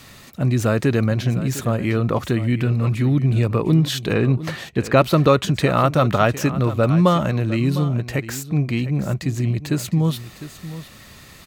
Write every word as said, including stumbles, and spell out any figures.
an die Seite der Menschen in Israel und auch der Jüdinnen und Juden hier bei uns stellen. Jetzt gab es am Deutschen Theater am dreizehnten November eine Lesung mit Texten gegen Antisemitismus.